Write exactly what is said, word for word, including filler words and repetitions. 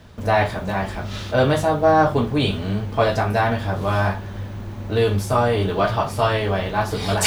ได้ครับได้ครับเออไม่ทราบว่าคุณผู้หญิงพอจะจำได้ไหมครับว่าลืมสร้อยหรือว่าถอดสร้อยไว้ล่าสุดเมื่อไหร่